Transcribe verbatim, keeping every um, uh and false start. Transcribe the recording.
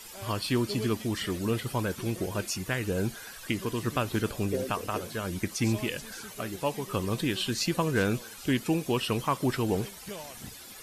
啊，《西游记》这个故事，无论是放在中国和几代人，可以说都是伴随着童年长大的这样一个经典啊，也包括可能这也是西方人对中国神话故事文